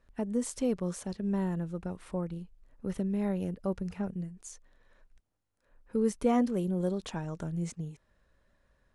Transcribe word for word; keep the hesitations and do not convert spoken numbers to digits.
At this table sat a man of about forty, with a merry and open countenance, who was dandling a little child on his knee.